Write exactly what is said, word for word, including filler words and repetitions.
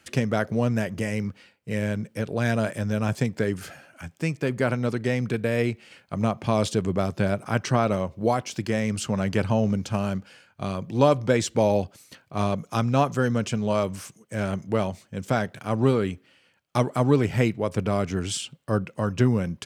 came back, won that game in Atlanta, and then I think they've I think they've got another game today. I'm not positive about that. I try to watch the games when I get home in time. Uh, love baseball. Um, I'm not very much in love. Uh, well, in fact, I really, I, I really hate what the Dodgers are are doing.